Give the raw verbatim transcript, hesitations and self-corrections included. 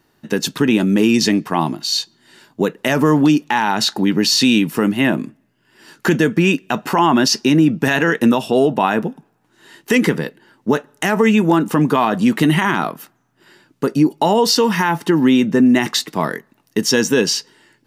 That's a pretty amazing promise. Whatever we ask, we receive from him. Could there be a promise any better in the whole Bible? Think of it. Whatever you want from God, you can have. But you also have to read the next part. It says this,